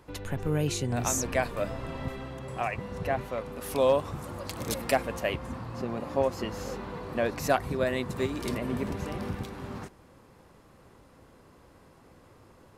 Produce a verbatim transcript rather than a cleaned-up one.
Preparations. Uh, I'm the gaffer. I gaffer the floor with gaffer tape, so when the horses know exactly where they need to be in any given scene.